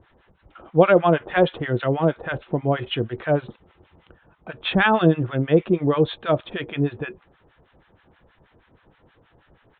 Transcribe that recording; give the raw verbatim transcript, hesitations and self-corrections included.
what I want to test here is I want to test for moisture, because a challenge when making roast stuffed chicken is that